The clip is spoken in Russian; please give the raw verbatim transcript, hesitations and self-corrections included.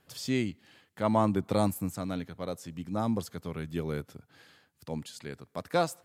всей команды транснациональной корпорации Big Numbers, которая делает в том числе этот подкаст.